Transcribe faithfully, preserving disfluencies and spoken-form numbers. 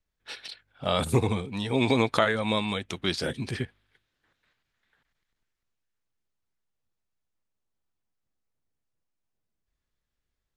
あの、日本語の会話もあんまり得意じゃないんで。